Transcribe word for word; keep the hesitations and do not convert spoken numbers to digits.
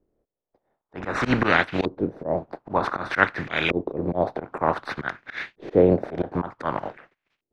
The gazebo at Woodwood Rock was constructed by local master craftsman Shane Philip MacDonald.